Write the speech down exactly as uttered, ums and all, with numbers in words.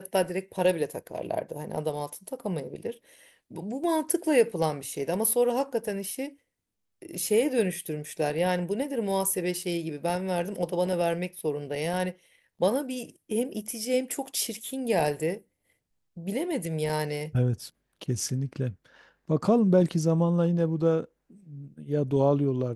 hatta direkt para bile takarlardı. Hani adam altın takamayabilir. Bu, bu mantıkla yapılan bir şeydi ama sonra hakikaten işi e, şeye dönüştürmüşler. Yani bu nedir muhasebe şeyi gibi, ben verdim o da bana vermek zorunda. Yani bana bir hem itici hem çok çirkin geldi. Bilemedim yani. Evet, kesinlikle. Bakalım, belki zamanla yine bu da ya doğal yollar